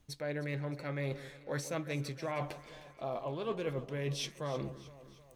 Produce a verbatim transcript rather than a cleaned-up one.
Spider-Man Homecoming or something to drop uh, a little bit of a bridge from